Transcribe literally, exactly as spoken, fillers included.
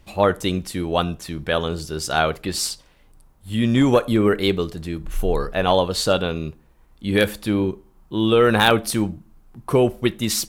hard thing to want to balance this out, because you knew what you were able to do before, and all of a sudden you have to learn how to cope with this